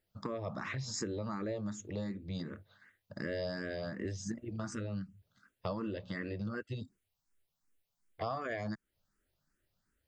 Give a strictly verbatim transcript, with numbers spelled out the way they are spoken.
هبقى حاسس ان انا عليا مسؤولية كبيرة. آه ازاي مثلا؟ هقول لك يعني دلوقتي. اه يعني